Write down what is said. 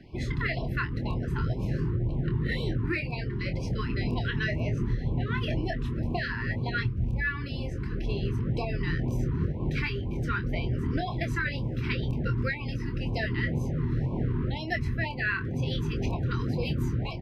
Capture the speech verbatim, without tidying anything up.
Very little fact about myself. Really random bit, just thought, you know, you might want to know this. But I much prefer like brownies, cookies, donuts, cake type things. Not necessarily cake, but brownies, cookies, donuts. I much prefer that to eating chocolate or sweets. Like,